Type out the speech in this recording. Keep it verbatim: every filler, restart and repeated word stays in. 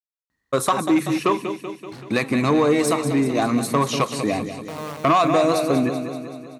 صاحبي في الشغل، لكن هو ايه، صاحبي على المستوى الشخصي يعني. فنقعد بقى يا اسطى